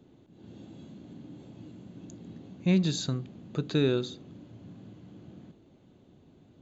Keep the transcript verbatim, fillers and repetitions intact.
эдисон птс